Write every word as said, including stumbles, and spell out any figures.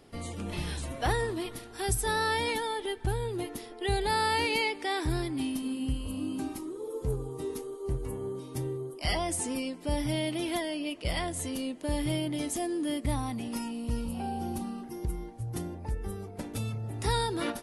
पल में हंसाए और पल में रुलाए ये कहानी, कैसी पहेली है ये, कैसी पहेली जिंदगानी।